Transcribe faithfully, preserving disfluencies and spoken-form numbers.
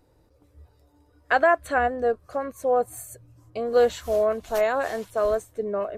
At that time, the consort's English horn player and cellist did not appear.